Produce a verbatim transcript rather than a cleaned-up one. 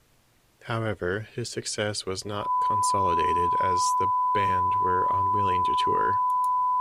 However, his success was not consolidated as the band were unwilling to tour.